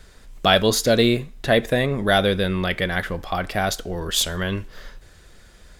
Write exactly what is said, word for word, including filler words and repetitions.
Bible study type thing rather than like an actual podcast or sermon.